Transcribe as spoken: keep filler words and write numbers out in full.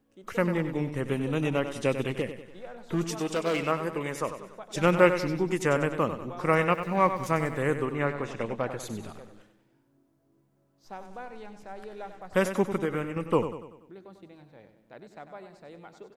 크렘린궁 대변인은 이날 기자들에게 두 지도자가 이날 회동에서 지난달 중국이 제안했던 우크라이나 평화 구상에 대해 논의할 것이라고 밝혔습니다. 페스코프 대변인은 또